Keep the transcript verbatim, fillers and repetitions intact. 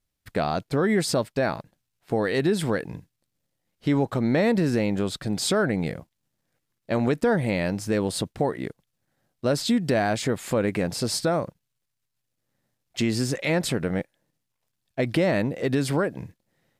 God, throw yourself down, for it is written, He will command His angels concerning you, and with their hands they will support you, lest you dash your foot against a stone. Jesus answered him, Again, it is written,